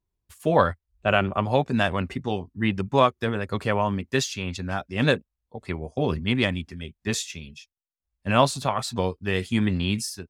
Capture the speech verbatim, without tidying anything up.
before, that I'm, I'm hoping that when people read the book, they're like, okay, well, I'll make this change. And that at the end of it, okay, well, holy, maybe I need to make this change. And it also talks about the human needs to,